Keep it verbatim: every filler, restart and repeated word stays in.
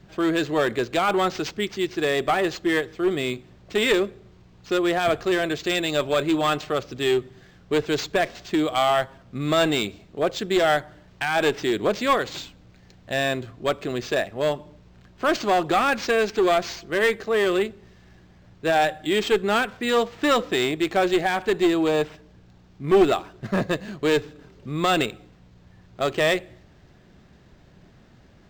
through his word, because God wants to speak to you today by his Spirit through me to you, so that we have a clear understanding of what he wants for us to do with respect to our money. What should be our attitude? What's yours? And what can we say? Well, first of all, God says to us very clearly that you should not feel filthy because you have to deal with moolah, with money. Okay?